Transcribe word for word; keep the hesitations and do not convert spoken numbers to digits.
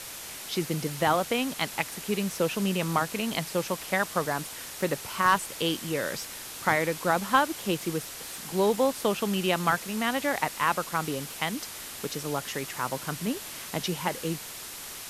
She's been developing and executing social media marketing and social care programs for the past eight years. Prior to Grubhub, Casey was global social media marketing manager at Abercrombie and Kent, which is a luxury travel company, and she had a